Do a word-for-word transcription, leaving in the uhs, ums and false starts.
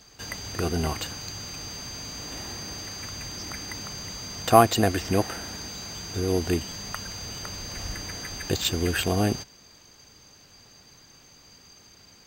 the other knot. Tighten everything up with all the bits of loose line.